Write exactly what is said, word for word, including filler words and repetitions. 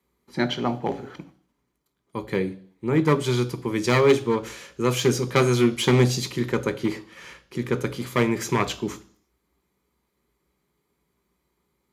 znaczy lampowych. No. Okej. Okay. No i dobrze, że to powiedziałeś, bo zawsze jest okazja, żeby przemycić kilka takich, kilka takich fajnych smaczków.